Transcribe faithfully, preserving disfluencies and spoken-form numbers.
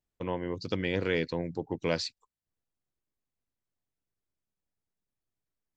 No, a mí me gusta también el reggaetón un poco clásico.